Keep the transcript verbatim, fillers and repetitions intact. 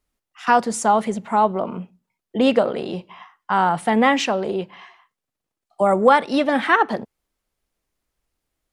how to solve his problem legally, uh, financially, or what even happened.